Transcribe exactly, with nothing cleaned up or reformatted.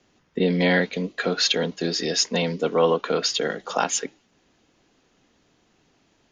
The American coaster enthusiast named the roller coaster a classic.